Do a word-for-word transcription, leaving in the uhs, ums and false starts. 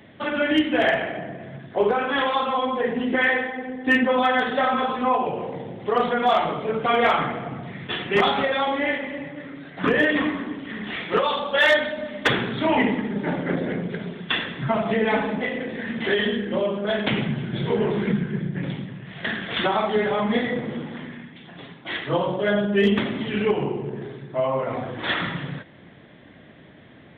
Întâlnite, ogarnęła nową technikę tynkowania ścian maszynowo. Proszę bardzo, przedstawiamy. Zabieramy dym, rozpęd, szum. Zabieramy dym, rozpęd, szum. Zabieramy rozpęd, dym i szum. Dobra.